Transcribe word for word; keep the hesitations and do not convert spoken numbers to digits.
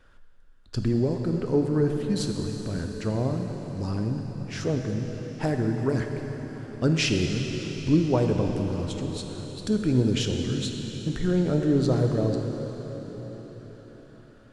to be welcomed over effusively by a drawn, lined, shrunken, haggard wreck, unshaven, blue-white about the nostrils, stooping in the shoulders, and peering under his eyebrows